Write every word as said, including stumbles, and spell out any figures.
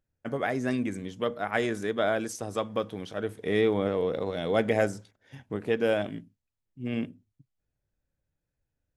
انا ببقى عايز انجز، مش ببقى عايز ايه بقى لسه هظبط ومش عارف ايه و- و- واجهز وكده. مم.